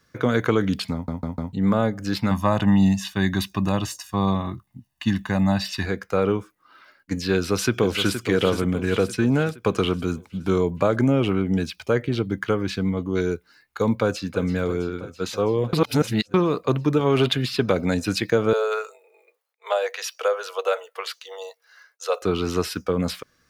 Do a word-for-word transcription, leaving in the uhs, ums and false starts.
taką ekologiczną. I ma gdzieś na Warmii swoje gospodarstwo, kilkanaście hektarów, gdzie zasypał gdzie wszystkie zasypał rawy melioracyjne wszystko, po to, żeby było bagno, żeby mieć ptaki, żeby krowy się mogły kąpać i tam miały wesoło. Odbudował rzeczywiście bagna i co ciekawe ma jakieś sprawy z wodami polskimi za to, że zasypał na swoje